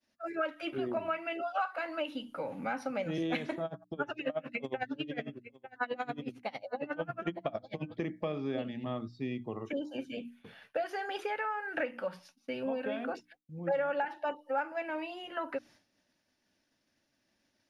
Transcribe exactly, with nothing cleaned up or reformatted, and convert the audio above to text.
Como el típico, sí. Como el menudo acá en México, más o menos. Sí, exacto. Más o menos, sí, sí. Son, tripas, son tripas de animal, sí, correcto. Sí, sí, sí. Pero se me hicieron ricos, sí, muy okay. ricos. Muy pero bien. Las patas, bueno, a mí lo que